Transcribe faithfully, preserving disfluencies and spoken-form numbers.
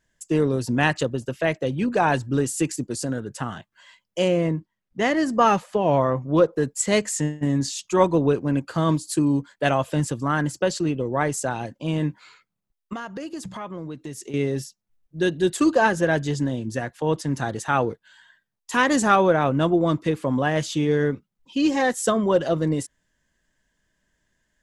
Steelers matchup is the fact that you guys blitz sixty percent of the time. And that is by far what the Texans struggle with when it comes to that offensive line, especially the right side. And my biggest problem with this is the, the two guys that I just named, Zach Fulton, Tytus Howard. Tytus Howard, our number one pick from last year, he had somewhat of an